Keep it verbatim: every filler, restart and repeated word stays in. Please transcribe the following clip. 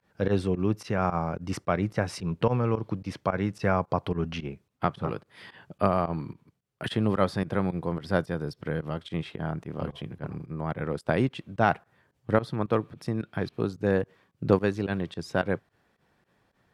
rezoluția, dispariția simptomelor cu dispariția patologiei. Absolut. Da? Um, și nu vreau să intrăm în conversația despre vaccin și antivaccin, că nu are rost aici, dar vreau să mă întorc puțin, ai spus de dovezile necesare